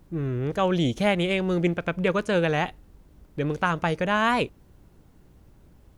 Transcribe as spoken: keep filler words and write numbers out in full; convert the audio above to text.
อืมเกาหลีแค่นี้เองมึงบินไปแป๊บเดียวก็เจอกันแล้วเดี๋ยวมึงตามไปก็ได้